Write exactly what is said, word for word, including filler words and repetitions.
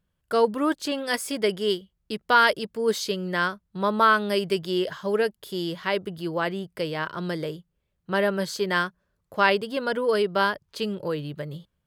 ꯀꯧꯕ꯭ꯔꯨ ꯆꯤꯡ ꯑꯁꯤꯗꯒꯤ ꯏꯄꯥ ꯏꯄꯨꯁꯤꯡꯅ ꯃꯃꯥꯡꯉꯩꯗꯒꯤ ꯍꯧꯔꯛꯈꯤ ꯍꯥꯏꯕꯒꯤ ꯋꯥꯔꯤ ꯀꯌꯥ ꯑꯃ ꯂꯩ, ꯃꯔꯝ ꯑꯁꯤꯅ ꯈ꯭ꯋꯥꯏꯗꯒꯤ ꯃꯔꯨꯑꯣꯏꯕ ꯆꯤꯡ ꯑꯣꯏꯔꯤꯕꯅꯤ꯫